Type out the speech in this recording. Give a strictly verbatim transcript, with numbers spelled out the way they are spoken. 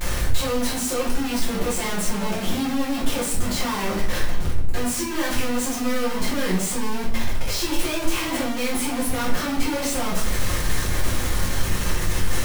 James was so pleased with this answer that he really kissed the child, and soon after Missus Murray returned, saying, "She thanked heaven Nancy was now come to herself."